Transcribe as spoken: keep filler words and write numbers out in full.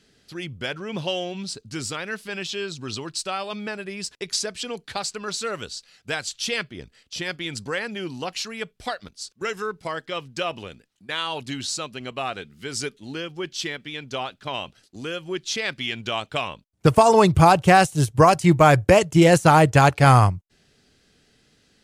Three-bedroom homes, designer finishes, resort-style amenities, exceptional customer service. That's Champion. Champion's brand new luxury apartments. River Park of Dublin. Now do something about it. Visit live with champion dot com. live with champion dot com. The following podcast is brought to you by bet D S I dot com.